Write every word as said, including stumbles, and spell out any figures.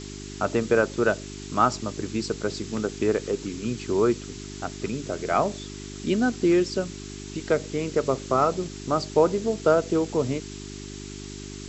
A temperatura máxima prevista para segunda-feira é de vinte e oito a trinta graus. E na terça fica quente e abafado, mas pode voltar a ter ocorrência